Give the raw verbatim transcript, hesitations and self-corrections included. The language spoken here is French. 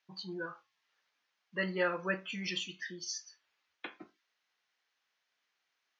continua. Dahlia, vois-tu, je suis triste.